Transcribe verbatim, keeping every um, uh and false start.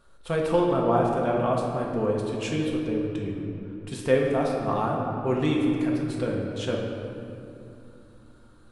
So I told my wife that I would ask my boys to choose what they would do, to stay with us in the Isle or leave with Cat and Stone and Sherwood.